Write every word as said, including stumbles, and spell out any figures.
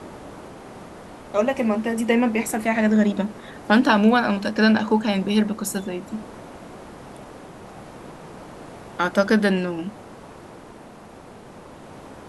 اقول لك المنطقه دي دايما بيحصل فيها حاجات غريبه، فانت عموما انا متاكده ان اخوك هينبهر بقصه زي دي. اعتقد انه